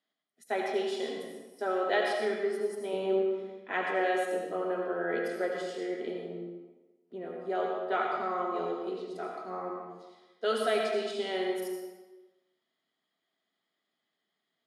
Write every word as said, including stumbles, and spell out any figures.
citations. So that's your business name, address, and phone number. It's registered in, you know, Yelp dot com, Yellow Pages dot com. Those citations